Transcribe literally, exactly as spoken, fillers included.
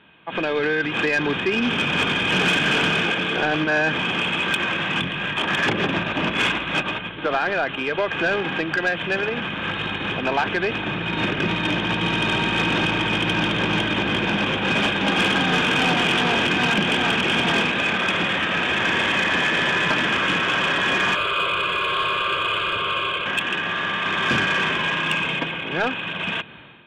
half an hour early for the M O T, and uh, we've got the hang of that gearbox now, the synchro mesh and everything, and the lack of it. Yeah.